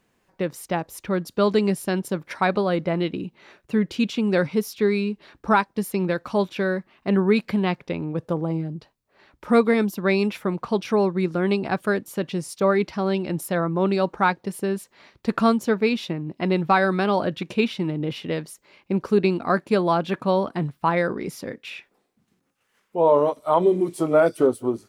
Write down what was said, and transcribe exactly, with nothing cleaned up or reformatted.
steps towards building a sense of tribal identity through teaching their history, practicing their culture, and reconnecting with the land. Programs range from cultural relearning efforts such as storytelling and ceremonial practices to conservation and environmental education initiatives, including archaeological and fire research. Well, Alma Mutanatras was